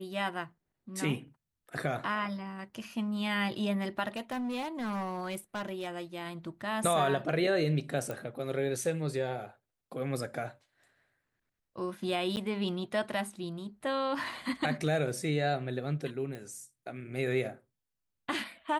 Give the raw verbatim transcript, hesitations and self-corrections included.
Trillada, ¿no? Sí, ajá. ¡Hala, qué genial! ¿Y en el parque también o es parrillada ya en tu No, la casa? parrillada ahí en mi casa, ajá. Cuando regresemos ya comemos acá. Uf, y ahí de vinito tras vinito. Ah, claro, sí, ya me levanto el lunes a mediodía.